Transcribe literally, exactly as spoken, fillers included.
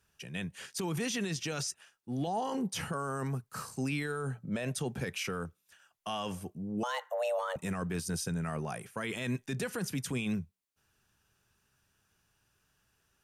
And so a vision is just long-term, clear mental picture of what we want in our business and in our life, right? And the difference between